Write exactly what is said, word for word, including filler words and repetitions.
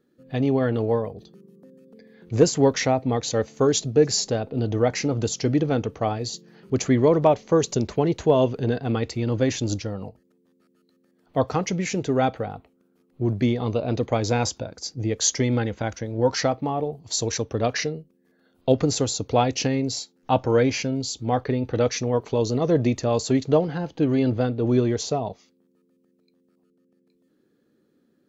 anywhere in the world. This workshop marks our first big step in the direction of distributive enterprise, which we wrote about first in twenty twelve in the M I T Innovations Journal. Our contribution to RapRap would be on the enterprise aspects, the extreme manufacturing workshop model of social production, open source supply chains, operations, marketing, production workflows, and other details so you don't have to reinvent the wheel yourself.